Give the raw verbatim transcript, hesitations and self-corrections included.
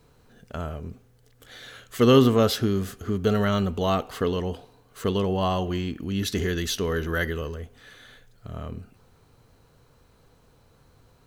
Um, for those of us who've who've been around the block for a little for a little while, we we used to hear these stories regularly. Um,